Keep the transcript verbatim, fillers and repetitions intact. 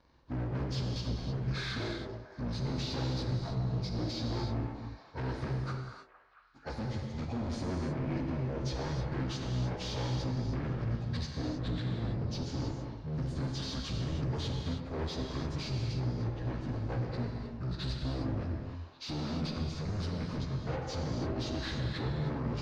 So it was confusing because the bots in the legislation in January